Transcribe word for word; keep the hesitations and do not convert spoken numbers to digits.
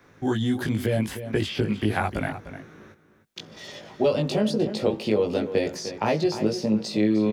were you convinced they shouldn't be happening? Well, in terms of the Tokyo Olympics, I just listened to